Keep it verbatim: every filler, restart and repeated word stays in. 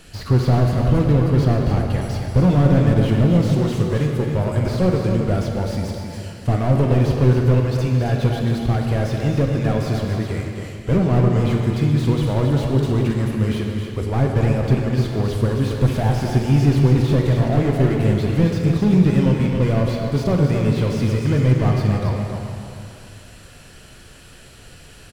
It's Chris Ives. I'm plugged into a Chris Ives podcast. BetOnline dot net is your number one source for betting football and the start of the new basketball season. Find all the latest player developments, team matchups, news, podcasts, and in-depth analysis on every game. BetOnline remains your continued source for all your sports wagering information with live betting up to the minute scores for every the fastest and easiest way to check in on all your favorite games and events, including the M L B playoffs, the start of the N H L season, M M A, boxing, and golf.